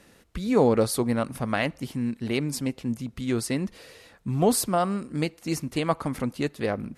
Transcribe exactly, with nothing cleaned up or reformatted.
Bio- oder sogenannten vermeintlichen Lebensmitteln, die Bio sind, muss man mit diesem Thema konfrontiert werden.